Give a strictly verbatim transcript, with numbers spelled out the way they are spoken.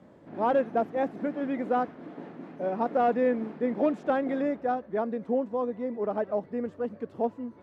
Gerade das erste Viertel, wie gesagt, hat da den, den Grundstein gelegt. Ja. Wir haben den Ton vorgegeben oder halt auch dementsprechend getroffen.